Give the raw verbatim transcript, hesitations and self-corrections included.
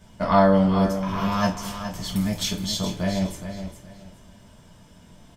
Ironwood. Ah, this matchup is so bad.